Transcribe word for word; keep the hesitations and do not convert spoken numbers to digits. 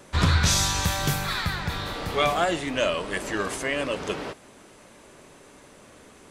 Well, as you know, if you're a fan of the